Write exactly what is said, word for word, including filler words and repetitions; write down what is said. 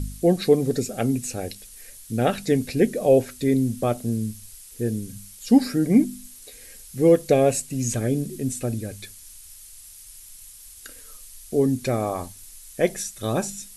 und schon wird es angezeigt. Nach dem Klick auf den Button Hinzufügen wird das Design installiert. Unter Extras